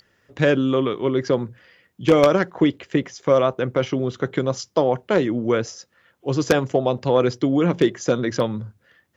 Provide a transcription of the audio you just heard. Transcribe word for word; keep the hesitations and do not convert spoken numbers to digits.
Pell och, och liksom göra quick fix för att en person ska kunna starta i O S. Och så sen får man ta det stora fixen liksom